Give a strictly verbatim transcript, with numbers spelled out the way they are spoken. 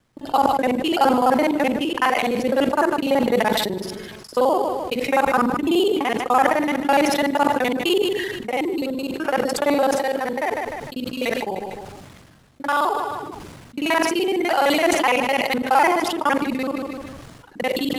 of twenty or more than twenty are eligible for P F deductions. So, if your company has got an employee strength of twenty, then you need to register yourself under E P F O. Now, we have seen in the earlier slide that employer has to contribute the E